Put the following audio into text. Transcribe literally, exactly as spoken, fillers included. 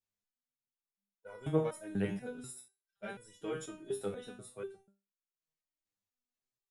Darüber, was ein Lenker ist, streiten sich Deutsche und Österreicher bis heute.